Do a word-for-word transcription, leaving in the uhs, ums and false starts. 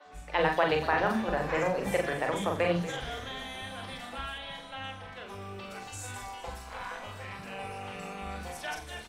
a la cual le pagan por hacer un, interpretar un papel.